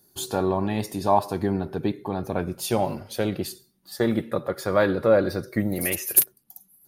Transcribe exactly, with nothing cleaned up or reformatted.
on Eestis aastakümnete pikkune traditsioon, selgist, selgitatakse välja tõelised künnimeistrid.